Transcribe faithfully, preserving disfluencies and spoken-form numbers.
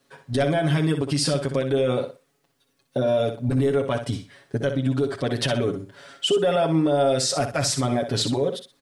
jangan hanya berkisar kepada Uh, bendera parti tetapi juga kepada calon. So dalam uh, atas semangat tersebut,